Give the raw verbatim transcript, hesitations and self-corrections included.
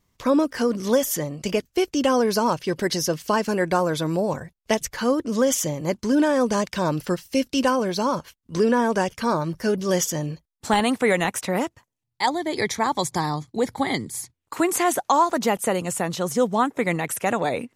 Promo code LISTEN to get fifty dollars off your purchase of five hundred dollars or more. That's code LISTEN at Blue Nile dot com for fifty dollars off. Blue Nile dot com, code LISTEN. Planning for your next trip? Elevate your travel style with Quince. Quince has all the jet-setting essentials you'll want for your next getaway,